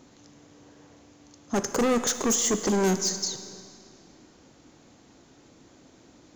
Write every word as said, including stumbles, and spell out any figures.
Открой экскурсию тринадцать.